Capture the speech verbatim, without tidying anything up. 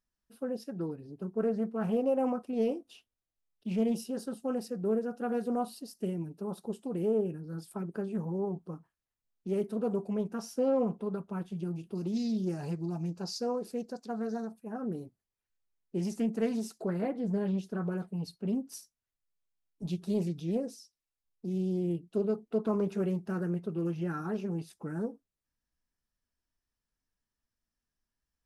fornecedores. Então, por exemplo, a Renner é uma cliente que gerencia seus fornecedores através do nosso sistema. Então, as costureiras, as fábricas de roupa, e aí toda a documentação, toda a parte de auditoria, regulamentação é feita através da ferramenta. Existem três squads, né? A gente trabalha com sprints de quinze dias e toda, totalmente orientada à metodologia ágil, Scrum.